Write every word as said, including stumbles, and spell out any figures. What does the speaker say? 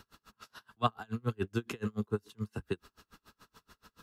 Voir Almur et deux K N mon costume, ça fait